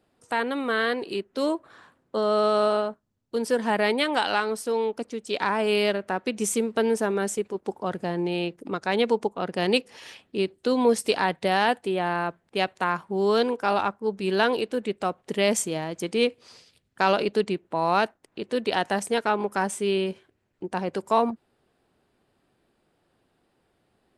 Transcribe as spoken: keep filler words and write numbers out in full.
tanaman itu eh, unsur haranya nggak langsung kecuci air, tapi disimpan sama si pupuk organik. Makanya pupuk organik itu mesti ada tiap tiap tahun. Kalau aku bilang itu di top dress ya. Jadi kalau itu di pot, itu di atasnya kamu kasih entah itu kom.